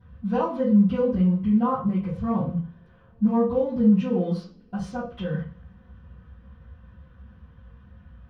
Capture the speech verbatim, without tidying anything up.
Velvet and gilding do not make a throne, nor gold and jewels a scepter.